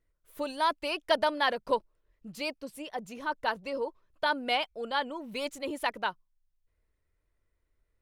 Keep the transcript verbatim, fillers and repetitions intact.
ਫੁੱਲਾਂ 'ਤੇ ਕਦਮ ਨਾ ਰੱਖੋ! ਜੇ ਤੁਸੀਂ ਅਜਿਹਾ ਕਰਦੇ ਹੋ ਤਾਂ ਮੈਂ ਉਨ੍ਹਾਂ ਨੂੰ ਵੇਚ ਨਹੀਂ ਸਕਦਾ!